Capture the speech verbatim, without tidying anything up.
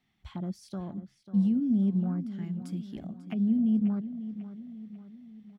pedestal, you need more time to heal, and you need more